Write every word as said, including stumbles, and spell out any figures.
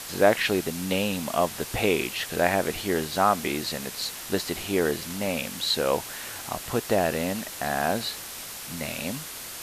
This is actually the name of the page, because I have it here as zombies and it's listed here as name. So I'll put that in as name.